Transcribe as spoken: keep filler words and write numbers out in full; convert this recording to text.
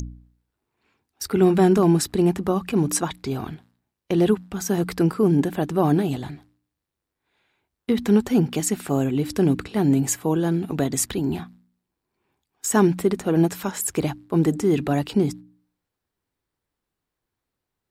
Skulle hon vända om och springa tillbaka mot Svartejörn eller ropa så högt hon kunde för att varna Elin? Utan att tänka sig för lyfte hon upp klänningsfållen och började springa. Samtidigt höll hon ett fast grepp om det dyrbara knyt